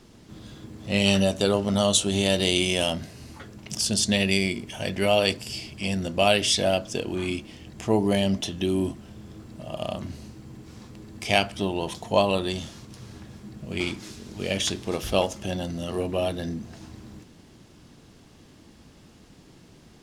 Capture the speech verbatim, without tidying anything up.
And at that open house we had a um, Cincinnati hydraulic in the body shop that we programmed to do um, capital of quality. We we actually put a felt pin in the robot and